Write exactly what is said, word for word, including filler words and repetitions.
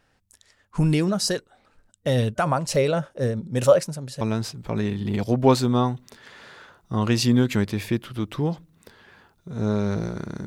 Hun nævner selv, øh, der er mange taler, øh, Mette Frederiksen, som vi sagde. Par les, les reboisements en résineux qui ont été faits tout autour. Euh,